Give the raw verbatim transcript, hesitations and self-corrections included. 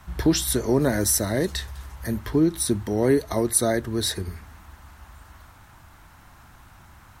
pushed the owner aside and pulled the boy outside with him.